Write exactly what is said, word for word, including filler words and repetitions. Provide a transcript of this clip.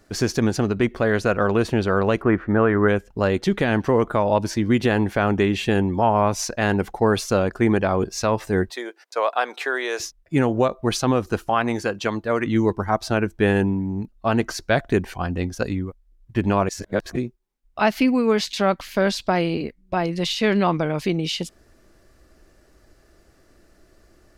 system and some of the big players that our listeners are likely familiar with, like Toucan Protocol, obviously Regen Foundation, Moss, and of course, uh, KlimaDAO itself there too. So I'm curious, you know, what were some of the findings that jumped out at you, or perhaps might have been unexpected findings that you did not expect? I think we were struck first by by the sheer number of initiatives.